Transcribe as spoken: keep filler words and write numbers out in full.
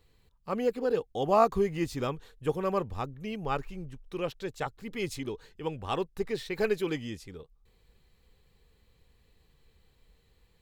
আমি একেবারে অবাক হয়ে গিয়েছিলাম যখন আমার ভাগ্নি মার্কিন যুক্তরাষ্ট্রে চাকরি পেয়েছিল এবং ভারত থেকে সেখানে চলে গিয়েছিল।